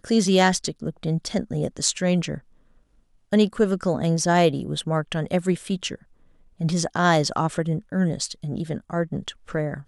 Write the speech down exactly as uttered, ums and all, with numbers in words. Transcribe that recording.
Ecclesiastic looked intently at the stranger. Unequivocal anxiety was marked on every feature, and his eyes offered an earnest and even ardent prayer.